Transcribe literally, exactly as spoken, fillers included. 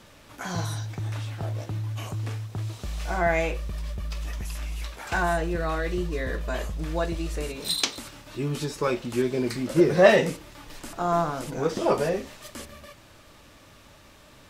Oh, gosh, all right. Uh, you're already here, but what did he say to you? He was just like, you're gonna be here. Hey. Oh, what's up, babe?